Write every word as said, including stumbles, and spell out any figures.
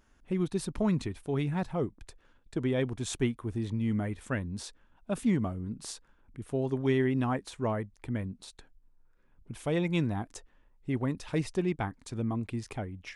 He was disappointed, for he had hoped to be able to speak with his new-made friends a few moments before the weary night's ride commenced. But failing in that, he went hastily back to the monkey's cage.